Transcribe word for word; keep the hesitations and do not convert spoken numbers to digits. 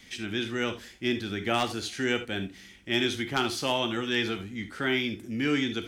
of Israel into the Gaza Strip, and and as we kind of saw in the early days of Ukraine, millions of